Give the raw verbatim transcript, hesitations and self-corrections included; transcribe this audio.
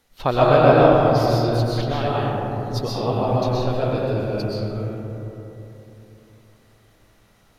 Falabella ist zu klein, zur Arbeit verwendet werden zu können.